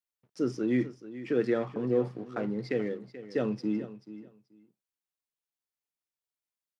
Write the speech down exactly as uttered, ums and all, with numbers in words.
字子玉，浙江杭州府海宁县人，降级。